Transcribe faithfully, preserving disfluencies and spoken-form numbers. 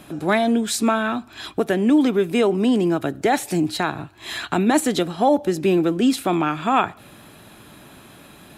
A brand new smile with a newly revealed meaning of a destined child. A message of hope is being released from my heart.